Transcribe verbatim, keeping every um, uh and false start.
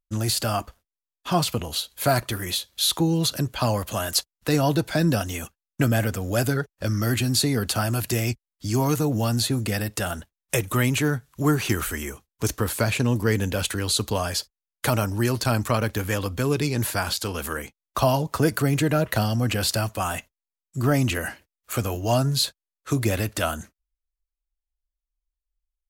stop. Hospitals, factories, schools, and power plants, they all depend on you. No matter the weather, emergency, or time of day, you're the ones who get it done. At Grainger, we're here for you with professional-grade industrial supplies. Count on real-time product availability and fast delivery. Call, click Grainger dot com, or just stop by. Grainger, for the ones who get it done.